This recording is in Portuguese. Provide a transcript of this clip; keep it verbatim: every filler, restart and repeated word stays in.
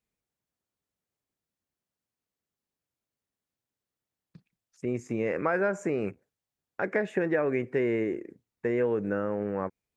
Sim, sim. É, mas assim, a questão de alguém ter, ter ou não uma